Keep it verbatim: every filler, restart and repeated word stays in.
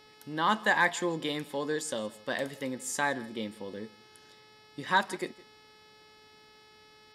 not the actual game folder itself, but everything inside of the game folder, you have to get